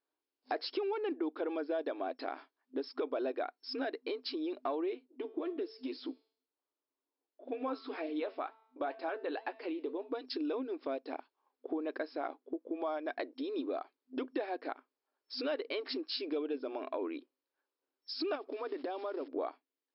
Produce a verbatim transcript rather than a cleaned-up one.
A cikin wannan dokar maza da mata da suka balaga suna da ‘yancin yin aure duk wanda suke so, kuma su hayayyafa ba tare da la'akari da bambancin launin fata ko na ƙasa ko kuma na addini ba. Duk da haka suna da ‘yancin ci gaba da zaman aure, suna kuma da damar rabuwa.